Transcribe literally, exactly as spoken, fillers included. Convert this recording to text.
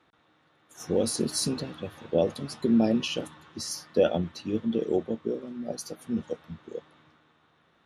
Vorsitzender der Verwaltungsgemeinschaft ist der amtierende Oberbürgermeister von Rottenburg.